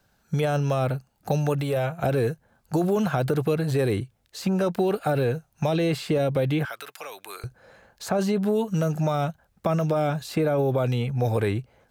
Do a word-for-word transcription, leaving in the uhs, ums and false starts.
Myanmar, Cambodia आरो गुबुन हादोरफोर जेरै सिंगापुर आरो मालयेशिया बायदि हादोरफोरावबो साजिबू नोंगमा पनबा चीराओबानी महरै